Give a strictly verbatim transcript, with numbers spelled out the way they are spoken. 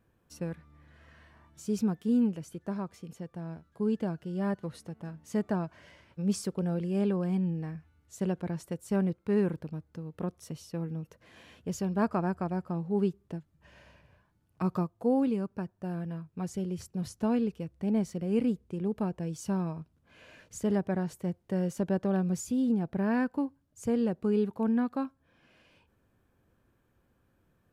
siis ma kindlasti tahaksin seda kuidagi jäädvustada, seda, missugune oli elu enne, sellepärast et see on nüüd pöördumatu protsess olnud ja see on väga-väga-väga huvitav. Aga kooliõpetajana ma sellist nostalgiat enesele eriti lubada ei saa, sellepärast et sa pead olema siin ja praegu selle põlvkonnaga,